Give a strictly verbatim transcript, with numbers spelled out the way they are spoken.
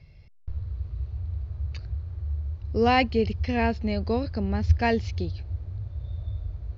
лагерь красная горка москальский